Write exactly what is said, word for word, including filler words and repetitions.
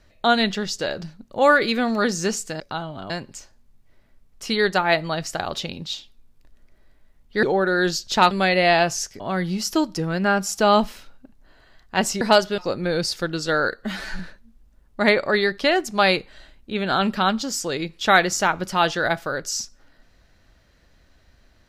uninterested or even resistant, I don't know, to your diet and lifestyle change. Your orders, Chocolate might ask, are you still doing that stuff? As your husband chocolate mousse for dessert, right? Or your kids might even unconsciously try to sabotage your efforts.